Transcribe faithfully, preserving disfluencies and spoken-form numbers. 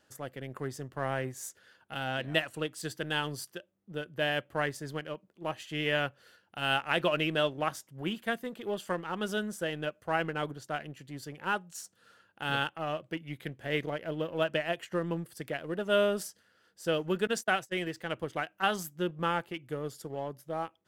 like an increase in price. Uh, yeah. Netflix just announced that their prices went up last year. Uh, I got an email last week, I think it was, from Amazon saying that Prime are now going to start introducing ads, uh, yeah. uh, but you can pay like a little bit extra a month to get rid of those. So we're going to start seeing this kind of push, like as the market goes towards that.